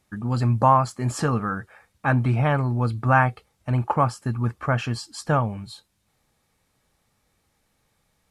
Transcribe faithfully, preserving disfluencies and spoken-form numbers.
was embossed in silver, and the handle was black and encrusted with precious stones.